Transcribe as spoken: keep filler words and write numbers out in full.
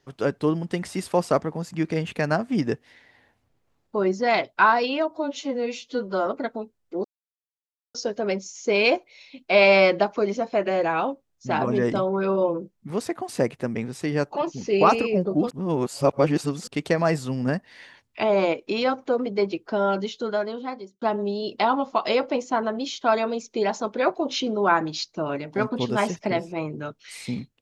Todo mundo tem que se esforçar para conseguir o que a gente quer na vida. Pois é, aí eu continuo estudando para concurso também ser é, da Polícia Federal, sabe? Olha aí. Então eu Você consegue também. Você já com quatro consigo. concursos, só para Jesus, o que que é mais um, né? É, e eu tô me dedicando, estudando, eu já disse, para mim é uma fo- eu pensar na minha história é uma inspiração para eu continuar a minha história, para Com eu toda continuar certeza. escrevendo. Sim.